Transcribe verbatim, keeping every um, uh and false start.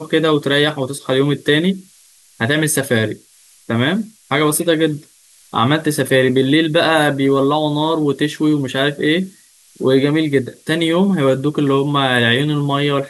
كده وتريح وتصحى اليوم التاني. هتعمل سفاري. تمام، حاجة بسيطة جدا. عملت سفاري بالليل بقى، بيولعوا نار وتشوي ومش عارف ايه، وجميل جدا. تاني يوم هيودوك اللي هم عيون المية